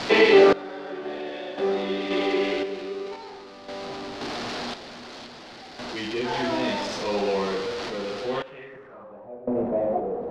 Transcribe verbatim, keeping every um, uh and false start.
We give you thanks, O Lord, for the foretaste of the heavenly banquet.